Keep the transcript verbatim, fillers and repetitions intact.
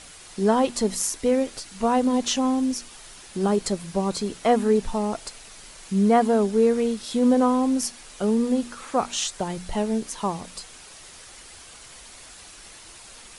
Light of spirit by my charms, light of body every part, never weary human arms, only crush thy parent's heart.